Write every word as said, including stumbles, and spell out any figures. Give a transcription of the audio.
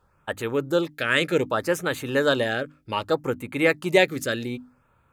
हाचेबद्दल कांय करपाचेंच नाशिल्लें जाल्यार म्हाका प्रतिक्रिया कित्याक विचारली?